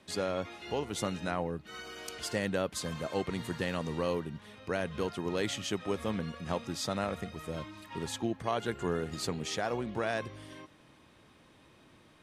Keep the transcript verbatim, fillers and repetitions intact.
Uh, both of his sons now are stand-ups and uh, opening for Dana on the Road, and Brad built a relationship with him and, and helped his son out, I think, with a, with a school project where his son was shadowing Brad.